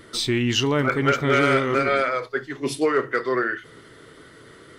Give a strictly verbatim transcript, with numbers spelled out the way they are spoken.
И желаем, конечно же... В таких условиях, в которых